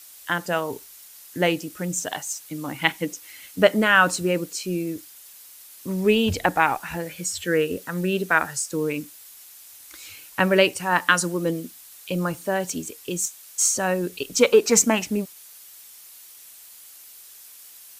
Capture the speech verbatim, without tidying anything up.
adult lady princess in my head. But now to be able to read about her history and read about her story and relate to her as a woman in my thirties is so, it, it just makes me